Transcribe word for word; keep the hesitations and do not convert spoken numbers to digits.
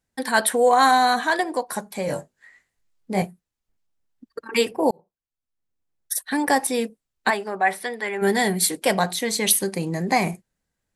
다 좋아하는 것 같아요. 네. 그리고 한 가지, 아, 이걸 말씀드리면은 쉽게 맞추실 수도 있는데,